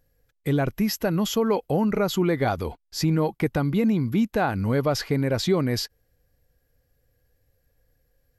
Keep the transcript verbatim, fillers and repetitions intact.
El artista no solo honra su legado, sino que también invita a nuevas generaciones